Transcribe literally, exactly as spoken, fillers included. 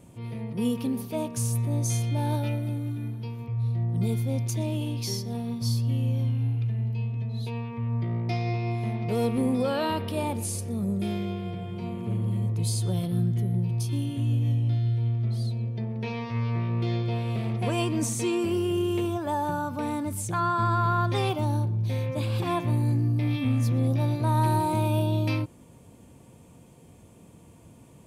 We can fix this love, and if it takes us years, but we'll work at it slowly, through sweat and through tears. Wait and see, love, when it's all lit up, the heavens will align.